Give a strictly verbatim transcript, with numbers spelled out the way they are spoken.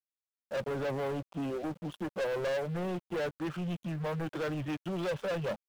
Après avoir été repoussé par l'armée qui a définitivement neutralisé douze assaillants.